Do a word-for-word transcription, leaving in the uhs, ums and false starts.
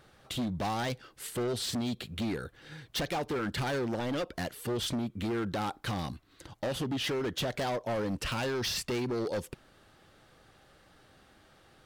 to buy Full Sneak gear. Check out their entire lineup at full sneak gear dot com. Also be sure to check out our entire stable of